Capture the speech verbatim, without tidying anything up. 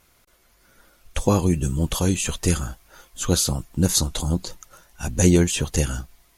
trois rue de Montreuil sur Thérain, soixante, neuf cent trente à Bailleul-sur-Thérain